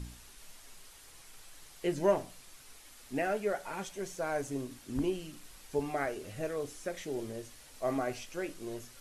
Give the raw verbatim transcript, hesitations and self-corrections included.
is wrong. Now you're ostracizing me for my heterosexualness or my straightness